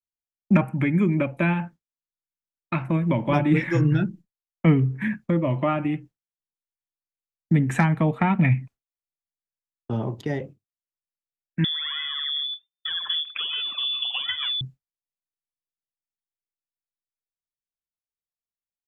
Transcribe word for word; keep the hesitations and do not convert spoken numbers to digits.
Đập với ngừng đập ta. À thôi bỏ qua Đập đi. với gừng á. Ừ, thôi bỏ qua đi. Mình sang câu khác này. Ờ, ok.